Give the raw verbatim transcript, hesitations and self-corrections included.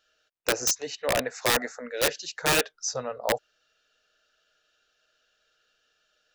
Das ist nicht nur eine Frage von Gerechtigkeit, sondern auch